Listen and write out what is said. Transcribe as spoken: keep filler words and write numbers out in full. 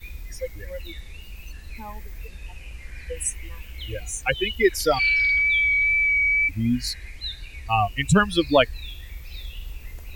So you already held this night. Yes, I think it's um, these um, in terms of like